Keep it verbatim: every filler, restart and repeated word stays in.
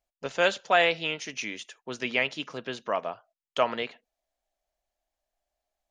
The first player he introduced was the Yankee Clippers brother, Dominic.